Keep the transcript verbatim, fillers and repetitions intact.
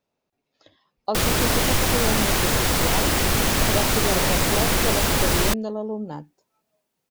El certificat acadèmic oficial serà cobert per plec de l'expedient de l'alumnat.